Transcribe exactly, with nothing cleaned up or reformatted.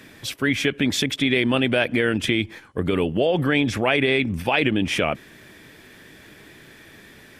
Free shipping, sixty-day money-back guarantee, or go to Walgreens Rite Aid Vitamin Shop.